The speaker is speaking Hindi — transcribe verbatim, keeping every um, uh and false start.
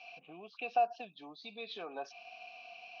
जूस के साथ सिर्फ जूस ही बेच रहे हो? लस्सी